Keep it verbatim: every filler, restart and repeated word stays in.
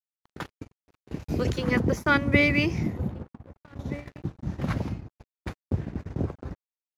Looking at the sun, baby.